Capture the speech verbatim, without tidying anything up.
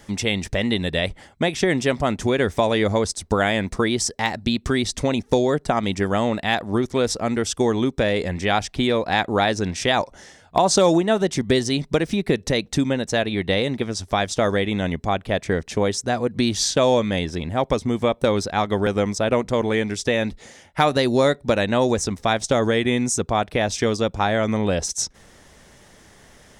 change pending today. Make sure and jump on Twitter. Follow your hosts Brian Priest at B Priest twenty-four, Tommy Jerome at Ruthless underscore Lupe, and Josh Keel at Rise and Shout. Also, we know that you're busy, but if you could take two minutes out of your day and give us a five-star rating on your podcatcher of choice, that would be so amazing. Help us move up those algorithms. I don't totally understand how they work, but I know with some five-star ratings, the podcast shows up higher on the lists.